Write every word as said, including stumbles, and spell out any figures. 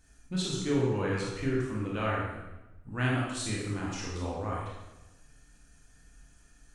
Missus Gilroy, as appeared from the diary, ran up to see if the master was all right.